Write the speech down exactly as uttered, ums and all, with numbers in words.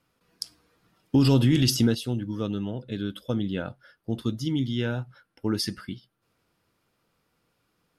Aujourd'hui, l'estimation du Gouvernement est de trois milliards, contre dix milliards pour le CEPRI.